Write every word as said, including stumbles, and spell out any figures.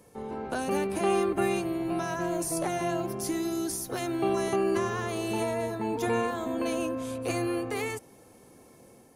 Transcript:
But I can't bring myself to swim when I am drowning in this.